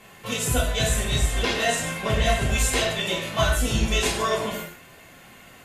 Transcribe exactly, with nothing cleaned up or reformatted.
Gets up, yes, and it's finesse whenever we step in it. My team is world.